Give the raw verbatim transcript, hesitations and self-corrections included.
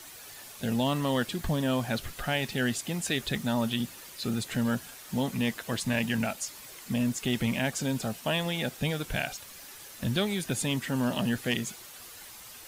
Their Lawnmower two point oh has proprietary skin-safe technology, so this trimmer won't nick or snag your nuts. Manscaping accidents are finally a thing of the past. And don't use the same trimmer on your face.